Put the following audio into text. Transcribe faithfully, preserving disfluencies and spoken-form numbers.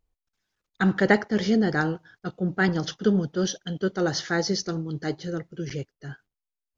Amb caràcter general, acompanya els promotors en totes les fases del muntatge del projecte.